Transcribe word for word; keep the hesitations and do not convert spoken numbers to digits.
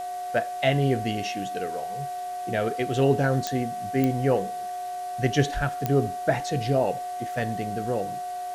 for any of the issues that are wrong. You know, it was all down to being young. They just have to do a better job defending the run.